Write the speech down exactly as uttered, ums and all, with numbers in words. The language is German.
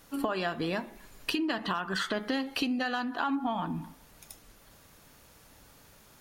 Feuerwehr, Kindertagesstätte Kinderland am Horn.